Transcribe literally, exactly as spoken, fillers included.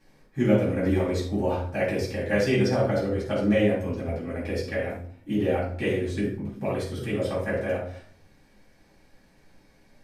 hyvä tämmöinen viholliskuva, tämä keskiaika. Ja siitä se alkaisi oikeastaan se meidän tuntema tämmöinen keskiajan idea, kehitys, valistusfilosofeita ja